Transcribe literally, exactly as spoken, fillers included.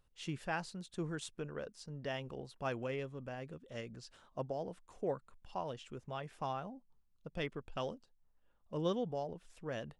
She fastens to her spinnerets and dangles, by way of a bag of eggs, a ball of cork polished with my file, a paper pellet, a little ball of thread,